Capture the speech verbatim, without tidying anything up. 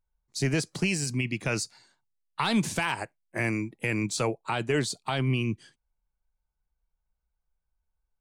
See, this pleases me because I'm fat. And and so I there's I mean